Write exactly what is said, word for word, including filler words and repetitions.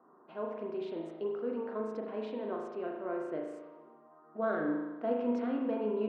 Health conditions, including constipation and osteoporosis. one. They contain many